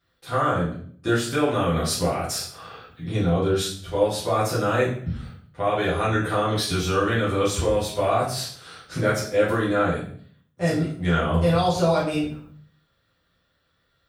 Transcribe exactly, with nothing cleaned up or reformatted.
time, there's still not enough spots. You know, there's twelve spots a night, probably one hundred comics deserving of those twelve spots. That's every night. And, you know, and also, I mean,